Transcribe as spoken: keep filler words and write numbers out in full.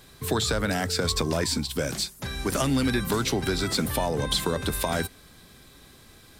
twenty-four seven access to licensed vets with unlimited virtual visits and follow-ups for up to five